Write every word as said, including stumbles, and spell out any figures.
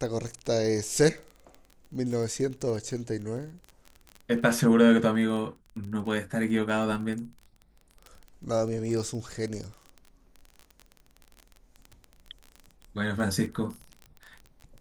respuesta correcta es C, mil novecientos ochenta y nueve. ¿Estás seguro de que tu amigo no puede estar equivocado también? No, mi amigo es un genio. Bueno, Francisco,